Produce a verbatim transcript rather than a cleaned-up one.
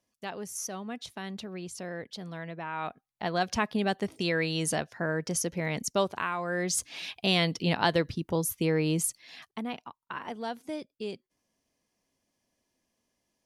That was so much fun to research and learn about. I love talking about the theories of her disappearance, both ours and, you know, other people's theories. And I, I love that it